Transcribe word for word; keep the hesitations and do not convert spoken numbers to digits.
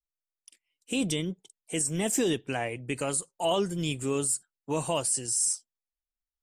"He didn't," his nephew replied, "because all the negroes were horses."